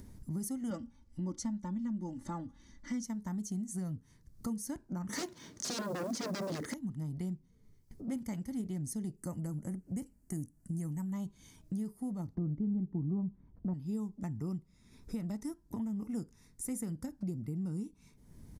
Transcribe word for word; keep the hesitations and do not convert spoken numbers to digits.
với số lượng một trăm tám mươi lăm buồng phòng, hai trăm tám mươi chín giường, công suất đón khách trên bốn trăm ba mươi lượt khách một ngày đêm. Bên cạnh các địa điểm du lịch cộng đồng đã được biết từ nhiều năm nay như khu bảo tồn thiên nhiên Pù Luông, Bản Hiêu, Bản Đôn, huyện Bá Thước cũng đang nỗ lực xây dựng các điểm đến mới